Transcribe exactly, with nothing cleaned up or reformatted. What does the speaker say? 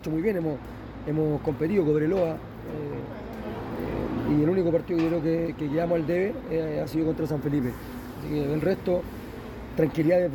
Muy bien, hemos, hemos competido con Cobreloa eh, eh, y el único partido que yo creo que, que llevamos al debe eh, ha sido contra San Felipe. Así que el resto, tranquilidad.